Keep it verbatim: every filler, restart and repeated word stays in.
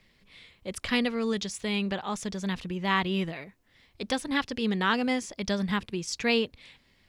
It's kind of a religious thing, but also doesn't have to be that either. It doesn't have to be monogamous. It doesn't have to be straight.